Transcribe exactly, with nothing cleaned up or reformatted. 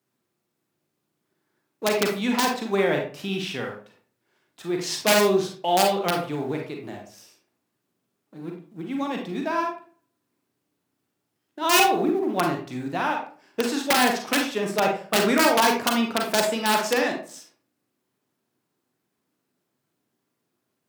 Like if you had to wear a t-shirt to expose all of your wickedness, like would, would you want to do that? No, we wouldn't want to do that. This is why as Christians, like, like we don't like coming confessing our sins.